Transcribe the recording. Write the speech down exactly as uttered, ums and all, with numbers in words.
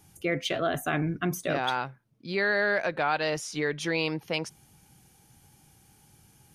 scared shitless. I'm I'm stoked. Yeah, you're a goddess. You're a dream. Thanks